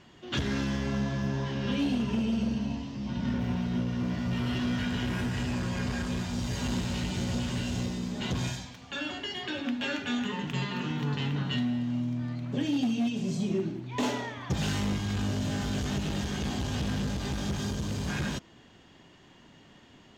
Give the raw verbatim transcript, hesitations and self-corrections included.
Please you.